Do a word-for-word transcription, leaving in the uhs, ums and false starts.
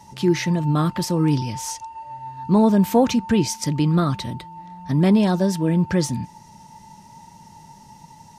execution of Marcus Aurelius. More than forty priests had been martyred, and many others were in prison.